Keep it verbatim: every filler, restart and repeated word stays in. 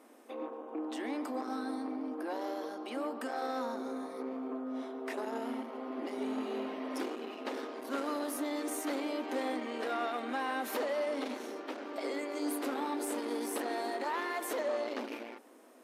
Drink one, grab your gun, cut me deep, losing sleep and all my faith in these promises that I take.